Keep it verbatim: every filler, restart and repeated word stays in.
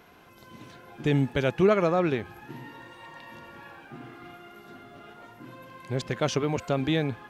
Temperatura agradable. En este caso vemos también